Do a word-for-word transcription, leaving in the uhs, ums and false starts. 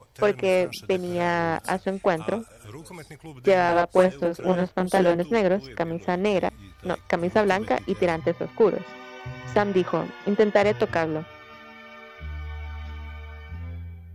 porque venía a su encuentro. Llevaba puestos unos pantalones negros, camisa negra, no, camisa blanca y tirantes oscuros. Sam dijo, intentaré tocarlo.